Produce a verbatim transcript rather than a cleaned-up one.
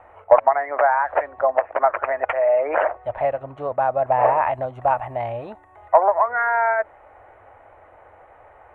Một món anh ra xin công một mặt của mình thế. Giờ phải là công chúa ba ba ba, anh nói chú ba này. Ông ông